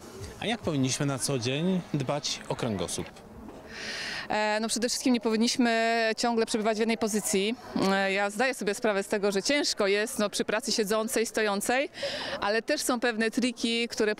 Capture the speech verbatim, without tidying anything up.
A jak powinniśmy na co dzień dbać o kręgosłup? No przede wszystkim nie powinniśmy ciągle przebywać w jednej pozycji. Ja zdaję sobie sprawę z tego, że ciężko jest no, przy pracy siedzącej, stojącej, ale też są pewne triki, które